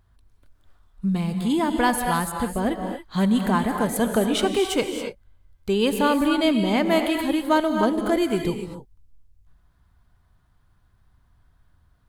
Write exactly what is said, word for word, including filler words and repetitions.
Maggi આપણા સ્વાસ્થ્ય પર હાનિકારક અસર કરી શકે છે તે સાંભળીને મેં મેગી ખરીદવાનું બંધ કરી દીધું.